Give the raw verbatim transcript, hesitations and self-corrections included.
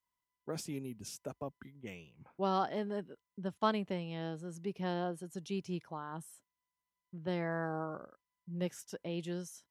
Rest of you need to step up your game. Well, and the the funny thing is, is because it's a G T class, they're mixed ages.